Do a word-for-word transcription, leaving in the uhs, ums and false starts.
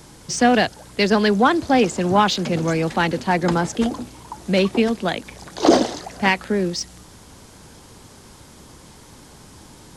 Soda, there's only one place in Washington where you'll find a tiger muskie. Mayfield Lake. Pat Cruz.